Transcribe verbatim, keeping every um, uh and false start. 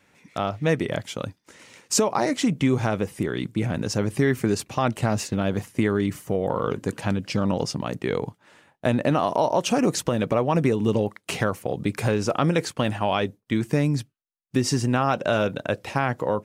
Uh, maybe, actually. So I actually do have a theory behind this. I have a theory for this podcast, and I have a theory for the kind of journalism I do. And and I'll, I'll try to explain it, but I want to be a little careful because I'm going to explain how I do things. This is not an attack or